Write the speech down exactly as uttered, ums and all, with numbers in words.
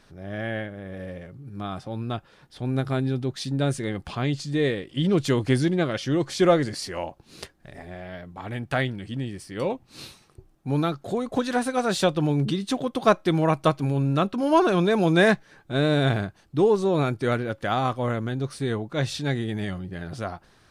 ねえー、まあそんなそんな感じの独身男性が今パンイチで命を削りながら収録してるわけですよ。えー、バレンタインの日にですよ。もうなんかこういうこじらせ方しちゃうともう義理チョコとかってもらったってもうなんとも思わないよねもうね、えー、どうぞなんて言われたってああこれはめんどくせえお返ししなきゃいけねえよみたいなさ、